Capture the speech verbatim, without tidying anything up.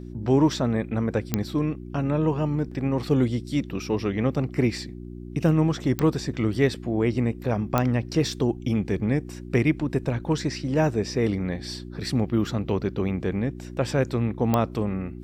μπορούσαν να μετακινηθούν ανάλογα με την ορθολογική τους όσο γινόταν κρίση. Ήταν όμως και οι πρώτες εκλογές που έγινε καμπάνια και στο ίντερνετ. Περίπου τετρακόσιες χιλιάδες Έλληνες χρησιμοποιούσαν τότε το ίντερνετ. Τα site των κομμάτων